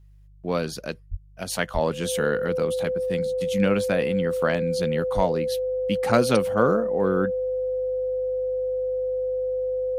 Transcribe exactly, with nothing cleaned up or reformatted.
was a, a psychologist or, or those type of things. Did you notice that in your friends and your colleagues because of her, or